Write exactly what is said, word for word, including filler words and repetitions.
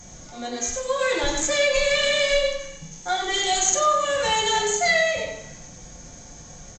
I'm in a store and I'm singing. I'm in a store and I'm singing.